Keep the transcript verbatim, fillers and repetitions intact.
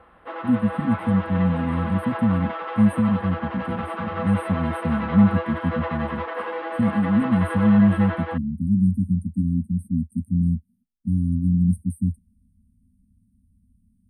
Vedi, sono sempre meglio, infatti pensare che è capitato, essere sì, non per queste cose. Cioè, io non so un esatto punto, io anche con tutti i conflitti che, ehm, vengono spesso